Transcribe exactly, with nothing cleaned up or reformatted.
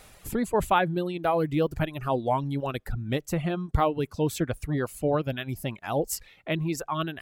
Three, four, five million dollar deal, depending on how long you want to commit to him, probably closer to three or four than anything else. And he's on an